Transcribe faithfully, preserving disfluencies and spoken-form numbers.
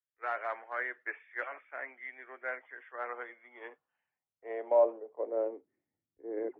رقم‌های بسیار سنگینی رو در کشورهای دیگه اعمال میکنن.